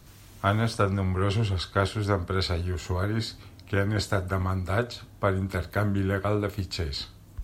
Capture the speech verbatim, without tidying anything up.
Han estat nombrosos els casos d'empreses i usuaris que han estat demandats per intercanvi il·legal de fitxers.